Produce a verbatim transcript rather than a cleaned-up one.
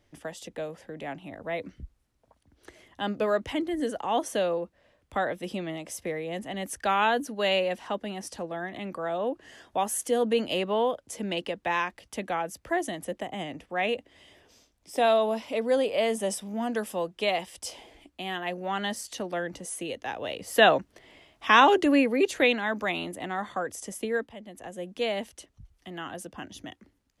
for us to go through down here, right? Um, but repentance is also part of the human experience, and it's God's way of helping us to learn and grow while still being able to make it back to God's presence at the end, right? So it really is this wonderful gift, and I want us to learn to see it that way. So how do we retrain our brains and our hearts to see repentance as a gift and not as a punishment?